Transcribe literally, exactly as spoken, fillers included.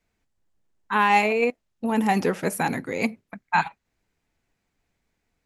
I one hundred percent agree with that.